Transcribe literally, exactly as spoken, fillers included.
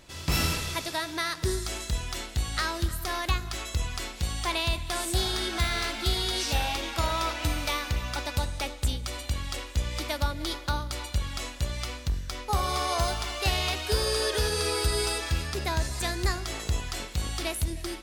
が舞う青い空パレードに紛れ込んだ男たち人混みを追ってくる太っちょのドレス服